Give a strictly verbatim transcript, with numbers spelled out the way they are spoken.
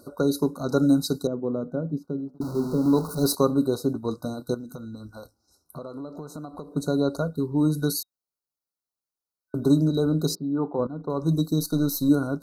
आपका इसको other name से क्या बोला था, इसका जिसको बोलते हैं हम लोग एस्कॉर्बिक एसिड बोलते हैं, केमिकल नेम है। और अगला क्वेश्चन आपका पूछा गया था कि who is the dream eleven के सीईओ कौन है। तो अभी देखिए इसके जो सीईओ है